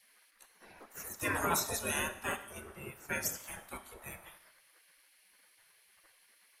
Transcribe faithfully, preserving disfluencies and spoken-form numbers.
Fifteen horses were entered in the first Kentucky Derby.